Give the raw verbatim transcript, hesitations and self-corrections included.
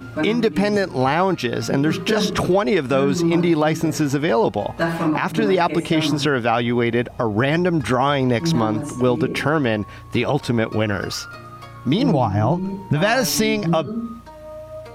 independent lounges, and there's just twenty of those indie licenses available. After the applications are evaluated, a random drawing next month will determine the ultimate winners. Meanwhile, Nevada's seeing a